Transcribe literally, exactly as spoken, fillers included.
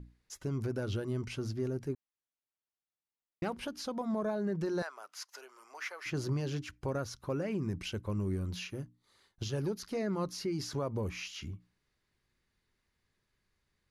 z tym wydarzeniem przez wiele tygodni. Miał przed sobą moralny dylemat, z którym musiał się zmierzyć po raz kolejny, przekonując się, że ludzkie emocje i słabości